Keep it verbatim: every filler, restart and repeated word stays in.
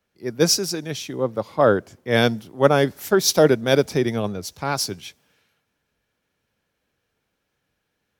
This is an issue of the heart. And when I first started meditating on this passage,